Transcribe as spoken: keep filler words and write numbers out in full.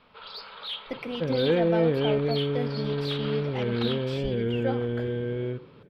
The crater is about south of the heat shield and Heat Shield Rock.